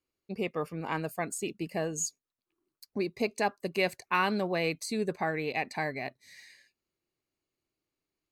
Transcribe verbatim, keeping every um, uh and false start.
paper from the, on the front seat because we picked up the gift on the way to the party at Target.